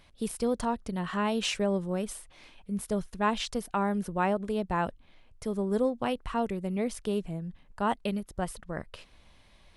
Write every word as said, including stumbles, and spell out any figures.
He still talked in a high, shrill voice, and still thrashed his arms wildly about, till the little white powder the nurse gave him got in its blessed work.